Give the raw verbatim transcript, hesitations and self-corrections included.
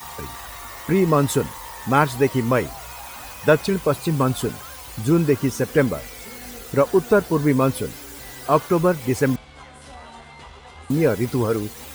pre monsoon मार्चदेखि मई, दक्षिण पश्चिम monsoon जुनदेखि September र उत्तर पूर्वी monsoon October December ऋतुहरू